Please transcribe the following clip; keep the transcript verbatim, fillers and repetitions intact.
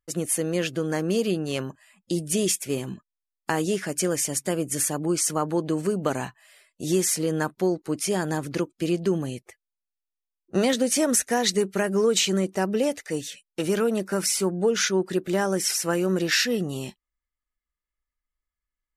разница между намерением и действием, а ей хотелось оставить за собой свободу выбора, если на полпути она вдруг передумает. Между тем, с каждой проглоченной таблеткой Вероника все больше укреплялась в своем решении.